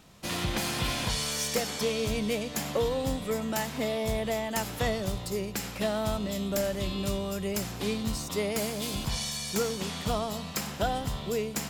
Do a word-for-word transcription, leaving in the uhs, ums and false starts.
Stepped in it over my head and I felt it coming but ignored it instead. Slowly caught up with